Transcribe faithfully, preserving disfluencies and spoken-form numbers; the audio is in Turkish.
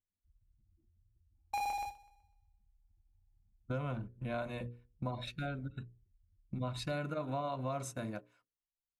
Değil mi? Yani mahşerde mahşerde va varsa eğer.